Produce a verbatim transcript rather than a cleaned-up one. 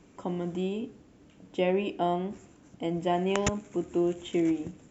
Comedy Jerry Ng and Janil Puthucheary